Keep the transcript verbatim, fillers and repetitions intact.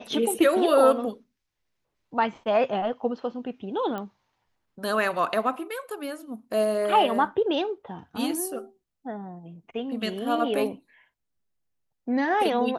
tipo um Esse eu pepino, ou não? amo. Mas é, é como se fosse um pepino ou não? Não, é uma, é uma pimenta mesmo. Ah, é uma É pimenta. isso, Ah, pimenta entendi. Eu... jalapeño. Não, Tem eu,